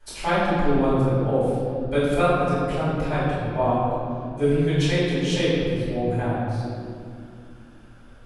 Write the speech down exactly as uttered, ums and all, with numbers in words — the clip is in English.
tried to pull one of them off, but felt that it clung tight to the bark, though he could change its shape with his warm hands.